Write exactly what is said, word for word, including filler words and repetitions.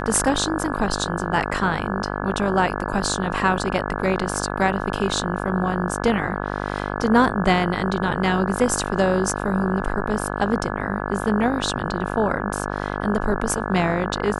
Discussions and questions of that kind, which are like the question of how to get the greatest gratification from one's dinner, did not then and do not now exist for those for whom the purpose of a dinner is the nourishment it affords, and the purpose of marriage is